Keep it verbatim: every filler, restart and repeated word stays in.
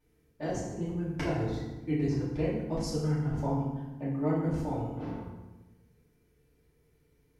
As the name implies, it is a blend of sonata form and rondo form.